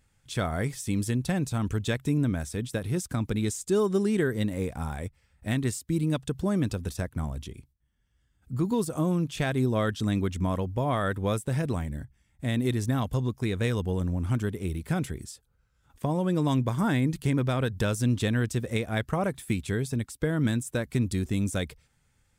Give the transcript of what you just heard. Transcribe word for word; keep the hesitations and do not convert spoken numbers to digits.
Chai seems intent on projecting the message that his company is still the leader in A I and is speeding up deployment of the technology. Google's own chatty large language model Bard was the headliner, and it is now publicly available in one hundred eighty countries. Following along behind came about a dozen generative A I product features and experiments that can do things like